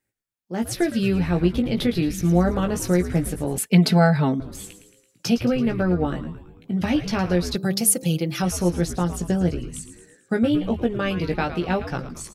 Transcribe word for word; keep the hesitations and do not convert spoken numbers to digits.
Let's review how we can introduce more Montessori principles into our homes. Takeaway number one, invite toddlers to participate in household responsibilities. Remain open-minded about the outcomes,